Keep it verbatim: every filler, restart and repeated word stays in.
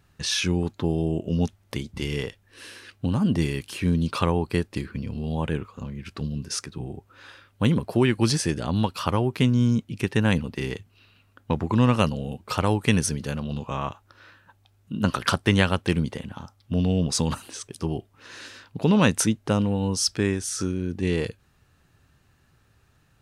しようと思っていて、もうなんで急にカラオケっていうふうに思われる方もいると思うんですけど、まあ、今こういうご時世であんまカラオケに行けてないので、まあ、僕の中のカラオケ熱みたいなものがなんか勝手に上がってるみたいなものもそうなんですけど、この前ツイッターのスペースで